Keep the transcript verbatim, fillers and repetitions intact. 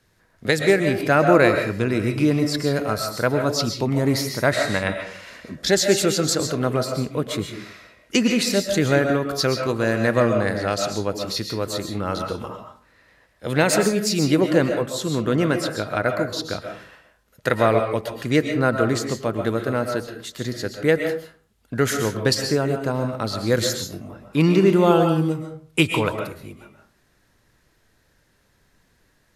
Ve sběrných táborech byly hygienické a stravovací poměry strašné. Přesvědčil jsem se o tom na vlastní oči, i když se přihlédlo k celkové nevalné zásobovací situaci u nás doma. V následujícím divokém odsunu do Německa a Rakouska trval od května do listopadu devatenáct set čtyřicet pět, došlo k bestialitám a zvěrstvům, individuálním i kolektivním.